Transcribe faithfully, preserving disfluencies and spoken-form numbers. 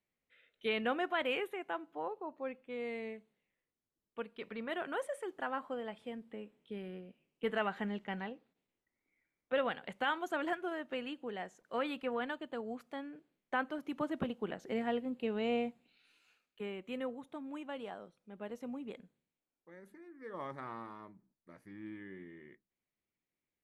Que no me parece tampoco, porque, porque primero, no ese es el trabajo de la gente que, que trabaja en el canal. Pero bueno, estábamos hablando de películas. Oye, qué bueno que te gusten tantos tipos de películas. Eres alguien que ve, que tiene gustos muy variados. Me parece muy bien. Pues sí, digo, o sea, así